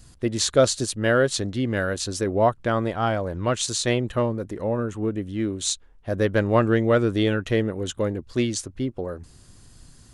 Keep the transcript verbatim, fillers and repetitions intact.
They discussed its merits and demerits as they walked down the aisle in much the same tone that the owners would have used had they been wondering whether the entertainment was going to please the people or